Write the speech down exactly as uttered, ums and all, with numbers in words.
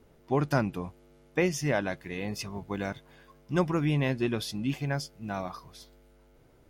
Por tanto, pese a la creencia popular, no proviene de los indígenas navajos.